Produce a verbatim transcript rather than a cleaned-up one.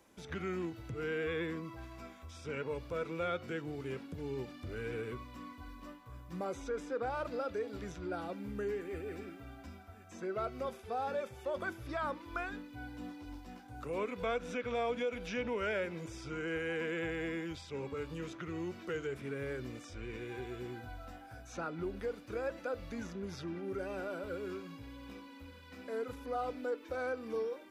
Sgruppe, se può parlare di culi e puppe, ma se si parla dell'Islam, se vanno a fare fuoco e fiamme. Corbazze, Claudio Argenuense, sopra newsgroup de Firenze, s'allunga il tretto a dismisura, e il flamme è bello